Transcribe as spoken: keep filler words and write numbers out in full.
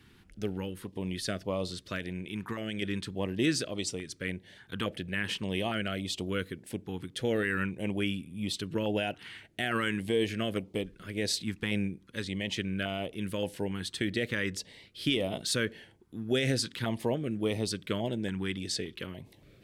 the role Football New South Wales has played in, in growing it into what it is. Obviously, it's been adopted nationally. I and I used to work at Football Victoria, and, and we used to roll out our own version of it. But I guess you've been, as you mentioned, uh, involved for almost two decades here. So where has it come from and where has it gone, and then where do you see it going?